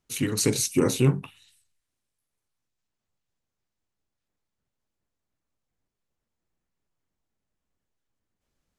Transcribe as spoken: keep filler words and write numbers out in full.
sur cette situation?